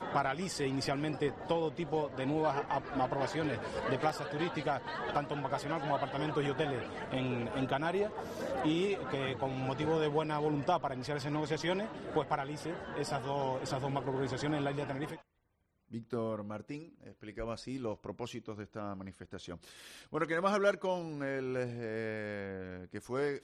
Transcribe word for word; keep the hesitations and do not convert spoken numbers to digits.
paralice inicialmente todo tipo de nuevas aprobaciones de plazas turísticas, tanto en vacacional como apartamentos y hoteles en, en Canarias, y que con motivo de buena voluntad para iniciar esas negociaciones, pues paralice esas dos, esas dos macroorganizaciones en la isla de Tenerife. Víctor Martín explicaba así los propósitos de esta manifestación. Bueno, queremos hablar con el eh, que fue